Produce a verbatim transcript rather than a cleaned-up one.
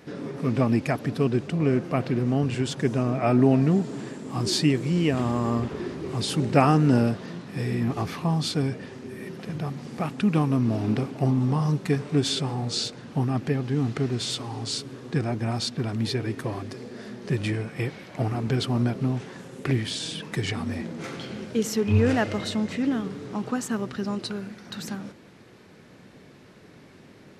Dans les capitales de tout le partie du monde, jusque dans, à l'ONU, en Syrie, en, en Soudan, euh, et en France, euh, dans, partout dans le monde, on manque le sens, on a perdu un peu le sens de la grâce, de la miséricorde de Dieu. Et on a besoin maintenant plus que jamais. Et ce lieu, la portion cul, en quoi ça représente tout ça ?